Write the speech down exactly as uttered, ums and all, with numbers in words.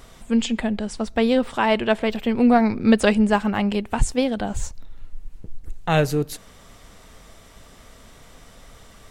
wünschen könntest, was Barrierefreiheit oder vielleicht auch den Umgang mit solchen Sachen angeht, was wäre das? Also